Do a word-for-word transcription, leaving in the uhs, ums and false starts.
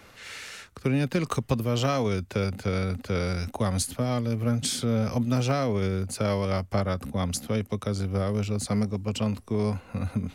które nie tylko podważały te, te, te kłamstwa, ale wręcz obnażały cały aparat kłamstwa i pokazywały, że od samego początku